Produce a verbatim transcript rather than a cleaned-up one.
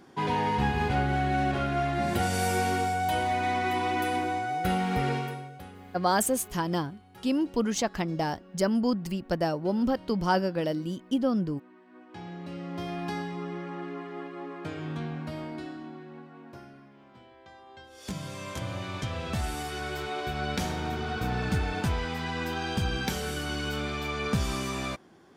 ವಾಸಸ್ಥಾನ ಕಿಂಪುರುಷ ಖಂಡ ಜಂಬೂದ್ವೀಪದ ಒಂಬತ್ತು ಭಾಗಗಳಲ್ಲಿ ಇದೊಂದು.